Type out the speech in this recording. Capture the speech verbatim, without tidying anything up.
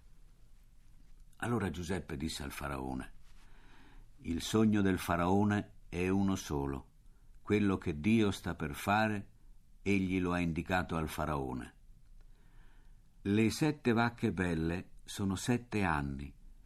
Allora Giuseppe disse al faraone: il sogno del faraone è uno solo, quello che Dio sta per fare, egli lo ha indicato al faraone. Le sette vacche belle sono sette anni